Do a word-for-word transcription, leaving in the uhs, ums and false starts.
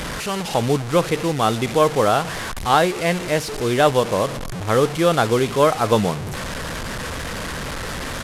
সমুদ্ৰ সেতু মালদ্বীপৰ পৰা আই এন এছ ঐৰাৱতত ভাৰতীয় নাগৰিকৰ আগমন